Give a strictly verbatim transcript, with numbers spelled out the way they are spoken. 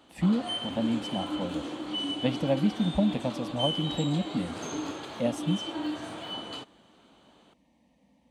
für Unternehmensnachfolge. Welche drei wichtigen Punkte kannst du aus dem heutigen Training mitnehmen? Erstens,